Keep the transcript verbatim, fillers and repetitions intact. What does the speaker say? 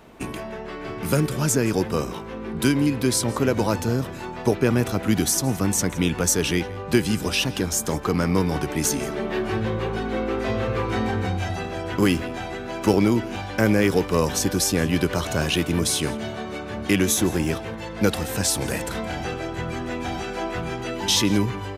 vingt-trois aéroports, deux mille deux cents collaborateurs pour permettre à plus de cent vingt-cinq mille passagers de vivre chaque instant comme un moment de plaisir. Oui, pour nous, un aéroport, c'est aussi un lieu de partage et d'émotion. Et le sourire, notre façon d'être. Chez nous,